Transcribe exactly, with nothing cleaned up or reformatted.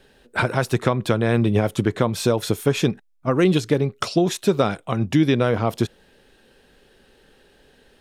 has to come to an end and you have to become self-sufficient. Are Rangers getting close to that, and do they now have to